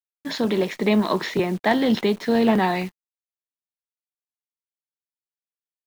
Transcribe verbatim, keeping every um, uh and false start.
sobre el extremo occidental del techo de la nave.